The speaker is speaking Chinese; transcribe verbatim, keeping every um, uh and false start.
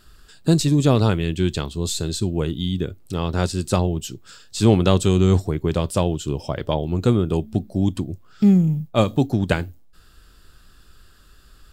但基督教它里面就是讲说神是唯一的，然后他是造物主，其实我们到最后都会回归到造物主的怀抱，我们根本都不孤独，嗯，呃，不孤单。